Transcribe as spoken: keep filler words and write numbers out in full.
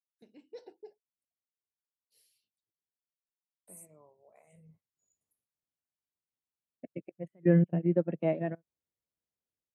Pero bueno. Así que me salió un ratito porque ganó.